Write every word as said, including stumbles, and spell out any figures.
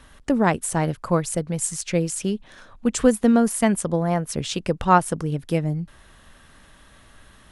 "The right side, of course," said Missus Tracy, which was the most sensible answer she could possibly have given.